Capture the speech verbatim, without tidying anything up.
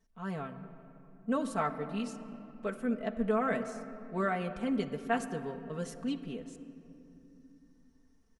Ion: No, Socrates, but from Epidaurus, where I attended the festival of Asclepius.